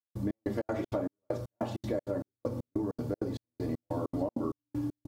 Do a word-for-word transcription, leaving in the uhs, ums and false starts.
manufacturers started to realize, gosh, these guys aren't putting new or the bellies anymore, lumber.